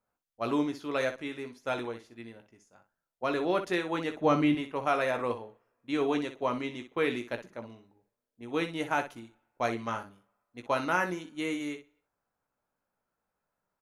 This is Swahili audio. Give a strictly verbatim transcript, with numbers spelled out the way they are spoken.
Walumi sura ya pili mstari wa ishirini na tisa. Wale wote wenye kuamini tohara ya roho ndio wenye kuamini kweli katika Mungu, ni wenye haki kwa imani. Ni kwa nani yeye